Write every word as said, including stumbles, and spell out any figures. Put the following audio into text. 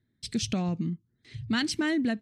gestorben. Manchmal bleibt